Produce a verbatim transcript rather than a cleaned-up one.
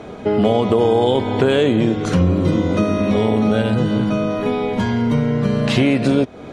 戻ってゆくのね気づ